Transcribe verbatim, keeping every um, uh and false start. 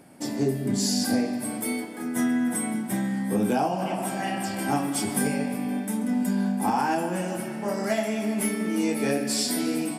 to say, well, don't you fret, don't you fear, I will bring you good sleep.